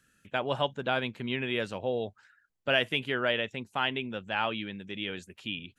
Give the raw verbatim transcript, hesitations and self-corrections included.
That will help the diving community as a whole. But I think you're right. I think finding the value in the video is the key.